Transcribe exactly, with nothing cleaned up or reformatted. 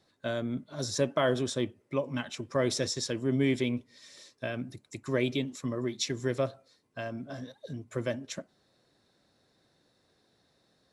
Um, as I said, barriers also block natural processes, so removing um, the, the gradient from a reach of river um, and, and prevent tra